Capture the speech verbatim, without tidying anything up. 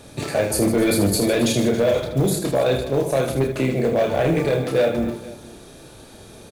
zum Bösen, zum Menschen gehört, muss Gewalt notfalls mit Gegengewalt eingedämmt werden.